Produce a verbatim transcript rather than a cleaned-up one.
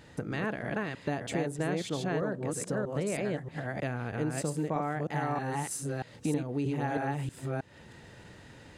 doesn't matter that transnational work is still there, uh, insofar as uh, you know we have. Uh,